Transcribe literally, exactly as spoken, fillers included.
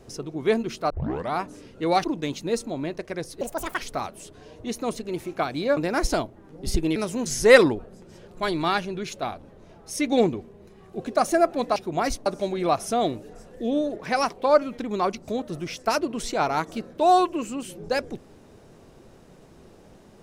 do governo do estado do Pará, eu acho prudente nesse momento é que eles fossem afastados. Isso não significaria condenação, isso significa um zelo com a imagem do estado. Segundo, o que está sendo apontado como mais como ilação, o relatório do Tribunal de Contas do estado do Ceará, que todos os deputados